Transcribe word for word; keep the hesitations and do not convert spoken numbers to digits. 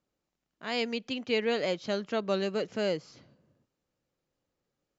I am meeting Terrell at Central Boulevard first